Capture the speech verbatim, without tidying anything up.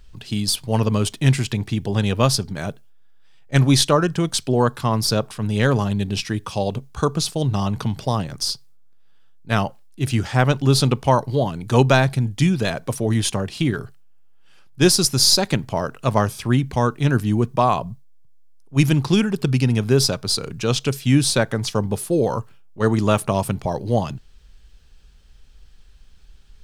He's one of the most interesting people any of us have met. And we started to explore a concept from the airline industry called purposeful noncompliance. Now, if you haven't listened to part one, go back and do that before you start here. This is the second part of our three-part interview with Bob. We've included at the beginning of this episode just a few seconds from before where we left off in part one.